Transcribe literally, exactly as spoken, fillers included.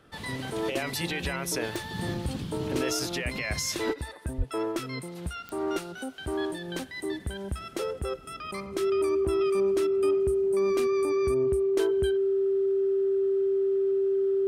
Hey, I'm T J Johnson, and this is Jackass.